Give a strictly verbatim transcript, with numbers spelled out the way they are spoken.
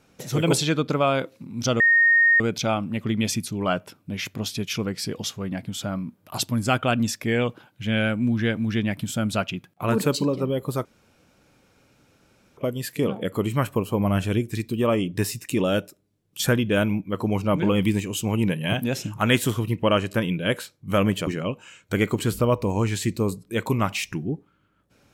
Shodneme jako... si, že to trvá řadově třeba několik měsíců, let, než prostě člověk si osvojí nějakým způsobem aspoň základní skill, že může, může nějakým způsobem začít. Ale určitě. Co je podle tebe jako základní skill? No. Jako když máš portfolio manažery, kteří to dělají desítky let, celý den, jako možná bylo víc než osm hodin denně, jasně. A nejsou schopni porážet ten index, velmi často, tak jako představa toho, že si to jako načtu,